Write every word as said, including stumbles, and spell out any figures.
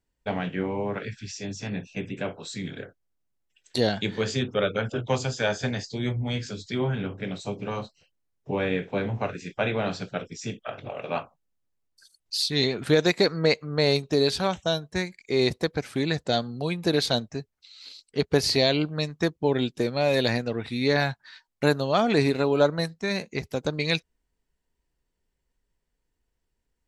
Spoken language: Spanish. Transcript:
la mayor eficiencia energética posible. Ya. Y pues sí, para todas estas cosas se hacen estudios muy exhaustivos en los que nosotros pues, podemos participar y bueno, se participa, la verdad. Sí, fíjate que me, me interesa bastante este perfil, está muy interesante, especialmente por el tema de las energías renovables y regularmente está también el